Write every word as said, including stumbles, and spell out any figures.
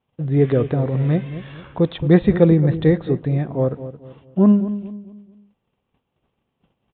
दिए गए होते हैं और उनमें कुछ बेसिकली मिस्टेक्स होती हैं और उन